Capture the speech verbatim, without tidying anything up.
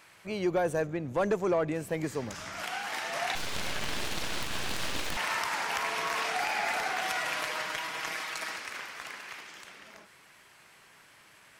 You guys have been wonderful audience. Thank you so much.